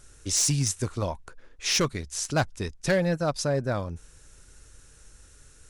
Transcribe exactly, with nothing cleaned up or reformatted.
He seized the clock, shook it, slapped it, turned it upside down.